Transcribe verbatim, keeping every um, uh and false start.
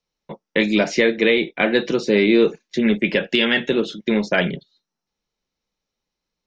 El glaciar Gray ha retrocedido significativamente en los últimos años.